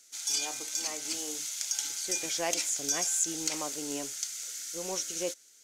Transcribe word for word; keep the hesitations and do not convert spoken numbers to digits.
необыкновен. Все это жарится на сильном огне. Вы можете взять